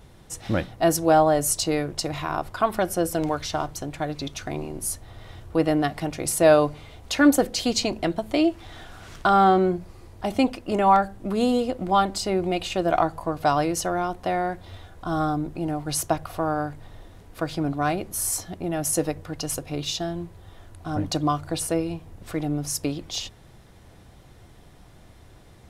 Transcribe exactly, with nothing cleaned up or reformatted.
right. as well as to, to have conferences and workshops and try to do trainings within that country. So in terms of teaching empathy, um, I think, you know, our, we want to make sure that our core values are out there, um, you know, respect for, for human rights, you know, civic participation, um, right. democracy, freedom of speech.